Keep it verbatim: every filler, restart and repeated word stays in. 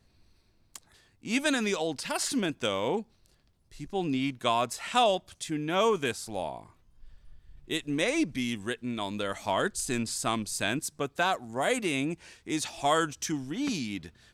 Even in the Old Testament, though, people need God's help to know this law. It may be written on their hearts in some sense, but that writing is hard to read